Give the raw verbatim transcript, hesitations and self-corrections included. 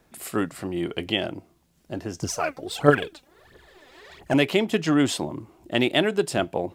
fruit from you again. And his disciples heard it. And they came to Jerusalem, and he entered the temple,